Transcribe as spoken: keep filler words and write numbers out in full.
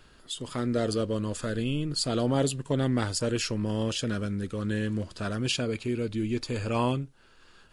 سخن در زبان آفرین. سلام عرض میکنم محضر شما شنوندگان محترم شبکه رادیویی تهران.